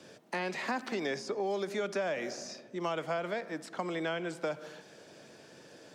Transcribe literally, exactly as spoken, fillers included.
and happiness all of your days. You might have heard of it. It's commonly known as the